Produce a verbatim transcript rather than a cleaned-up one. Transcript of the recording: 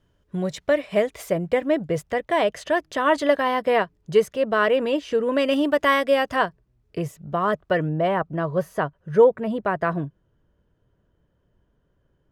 मुझ पर health centre में बिस्तर का एक्स्ट्रा चार्ज लगाया गया जिसके बारे में शुरू में नहीं बताया गया था। इस बात पर मैं अपना गुस्सा रोक नहीं पाता हूँ।